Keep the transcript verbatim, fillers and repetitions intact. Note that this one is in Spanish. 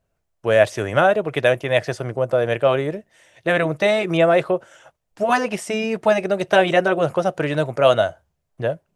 Puede haber sido mi madre, porque también tiene acceso a mi cuenta de Mercado Libre. Le pregunté, mi mamá dijo, puede que sí, puede que no, que estaba mirando algunas cosas, pero yo no he comprado nada. ¿Ya?